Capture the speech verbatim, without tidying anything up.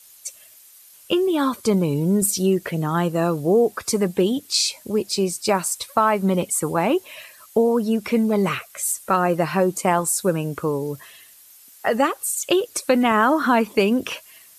In the afternoons, you can either walk to the beach, which is just five minutes away, or you can relax by the hotel swimming pool. That's it for now, I think.